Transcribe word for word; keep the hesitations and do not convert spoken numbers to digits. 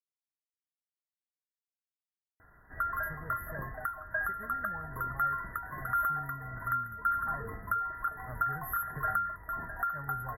anyone that might have seen the title of this segment and was like,